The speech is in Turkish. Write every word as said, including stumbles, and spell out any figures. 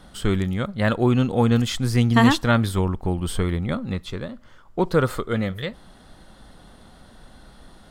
söyleniyor. Yani oyunun oynanışını zenginleştiren Hı-hı. bir zorluk olduğu söyleniyor neticede. O tarafı önemli.